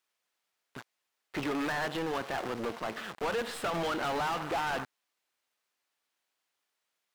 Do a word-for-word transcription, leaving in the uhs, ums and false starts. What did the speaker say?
Could you imagine what that would look like? What if someone allowed God